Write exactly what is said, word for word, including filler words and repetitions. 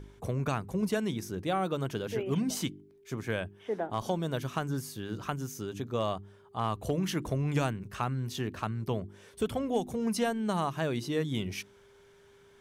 空间空间的意思。第二个呢指的是음식，是不是？是的。啊，后面呢是汉字词，汉字词这个啊，空是公园，감是感动，所以通过空间呢，还有一些饮食。